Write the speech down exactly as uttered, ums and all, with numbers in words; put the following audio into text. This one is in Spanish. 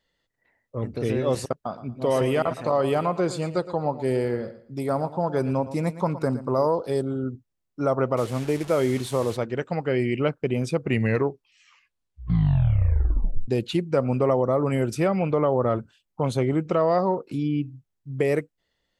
Ok, o Entonces, sea, no todavía, sé, o sea, todavía no te sientes como que, digamos, como que no tienes contemplado el, la preparación de irte a vivir solo. O sea, quieres como que vivir la experiencia primero de chip, de mundo laboral, universidad, mundo laboral, conseguir el trabajo y ver.